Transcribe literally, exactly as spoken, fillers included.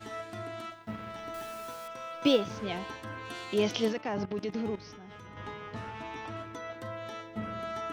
Песня, если заказ будет грустно.